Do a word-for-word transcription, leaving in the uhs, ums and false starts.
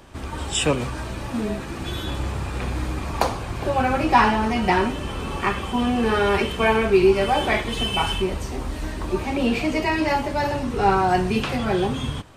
চলো তো মোটামুটি কাজ আমাদের ডান। এখন একটু পরে আমরা বেরিয়ে যাবো, কয়েকটা সব বাকি আছে। এখানে এসে যেটা আমি জানতে পারলাম, দেখতে পারলাম